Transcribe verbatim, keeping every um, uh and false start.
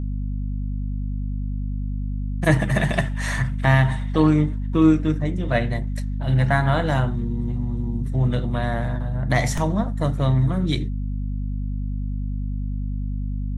À, tôi tôi tôi thấy như vậy này. Ờ, người ta nói là ừm, phụ nữ mà đẻ xong á thường thường nó dị